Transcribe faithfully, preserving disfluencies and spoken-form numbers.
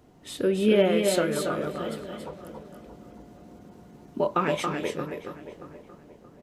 So yeah, yeah sorry, sorry about that. Well, I should